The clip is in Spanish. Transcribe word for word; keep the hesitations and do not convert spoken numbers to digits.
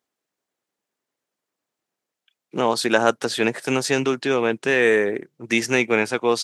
No, si las adaptaciones que están haciendo últimamente Disney con esa cosa